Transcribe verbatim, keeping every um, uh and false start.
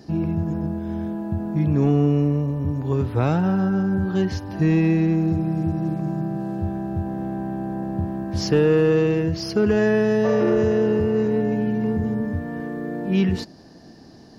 Une ombre va rester. C'est soleil, il